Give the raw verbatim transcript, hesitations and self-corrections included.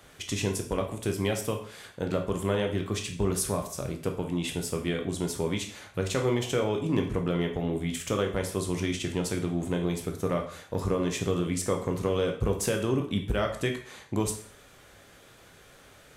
tysięcy Polaków to jest miasto dla porównania wielkości Bolesławca i to powinniśmy sobie uzmysłowić. Ale chciałbym jeszcze o innym problemie pomówić. Wczoraj Państwo złożyliście wniosek do Głównego Inspektora Ochrony Środowiska o kontrolę procedur i praktyk gospodarczych